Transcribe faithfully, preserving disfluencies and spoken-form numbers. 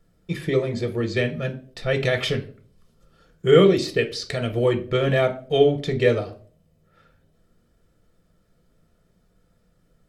Feelings of resentment, take action. Early steps can avoid burnout altogether.